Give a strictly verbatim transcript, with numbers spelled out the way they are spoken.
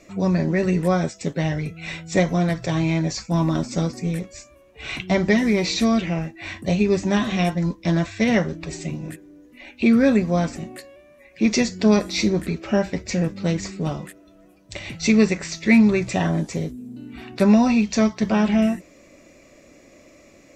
woman really was to Berry, said one of Diana's former associates. And Berry assured her that he was not having an affair with the singer. He really wasn't. He just thought she would be perfect to replace Flo. She was extremely talented. The more he talked about her,